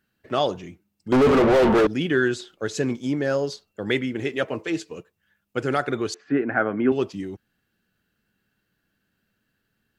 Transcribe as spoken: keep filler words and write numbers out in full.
technology. We live in a world where leaders are sending emails or maybe even hitting you up on Facebook, but they're not going to go sit and have a meal with you